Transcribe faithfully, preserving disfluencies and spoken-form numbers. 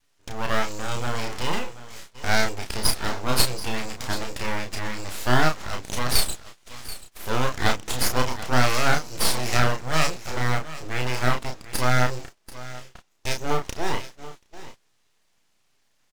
what I normally do, um, because I wasn't doing the commentary during the fail. I just thought I'd just let it play out and see how it went, and I really hope it, um, it worked good.